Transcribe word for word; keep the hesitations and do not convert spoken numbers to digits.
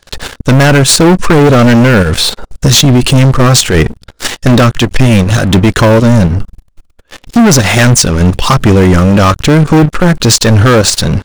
The matter so preyed on her nerves that she became prostrate, and Doctor Payne had to be called in. He was a handsome and popular young doctor who had practiced in Hurlston